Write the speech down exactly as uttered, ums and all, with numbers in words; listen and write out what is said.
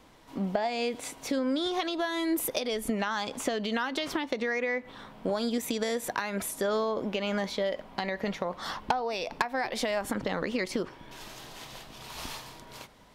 But to me, honey buns, it is not. So do not judge my refrigerator when you see this. I'm still getting the shit under control. Oh wait, I forgot to show y'all something over here too.